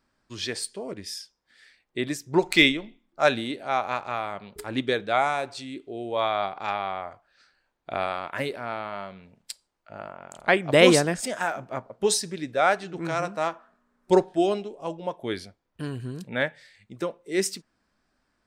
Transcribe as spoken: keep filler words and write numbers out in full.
os gestores, eles bloqueiam ali a, a, a, a liberdade ou a, a, a, a, a, a ideia, a né? Assim, a, a possibilidade do uhum. cara estar tá propondo alguma coisa. Uhum. Né? Então, este